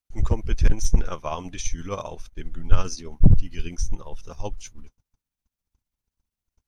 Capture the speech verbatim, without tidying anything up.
Kompetenzen erwarben die Schüler auf dem Gymnasium, die geringsten auf der Hauptschule.